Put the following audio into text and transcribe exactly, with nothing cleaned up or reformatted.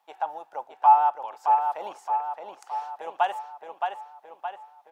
y está muy preocupada, está muy preocupada por ser feliz, por ser feliz. Pero parece, pero parece, pero parece.